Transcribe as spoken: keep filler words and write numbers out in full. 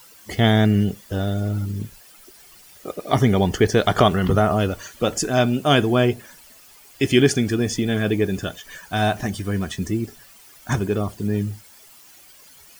can... Um, I think I'm on Twitter. I can't remember that either. But um, either way, if you're listening to this, you know how to get in touch. Uh, thank you very much indeed. Have a good afternoon.